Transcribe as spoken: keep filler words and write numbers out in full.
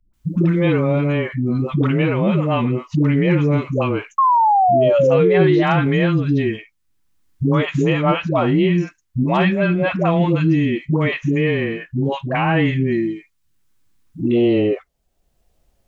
no primeiro ano, né? No primeiro ano, não, nos primeiros anos, talvez. E eu só me alinhar mesmo de conhecer vários países, mas nessa onda de conhecer locais e, e